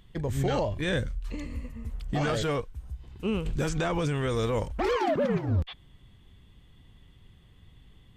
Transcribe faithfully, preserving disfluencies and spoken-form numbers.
before. You know, yeah. You all know, right. so mm. that's that wasn't real at all.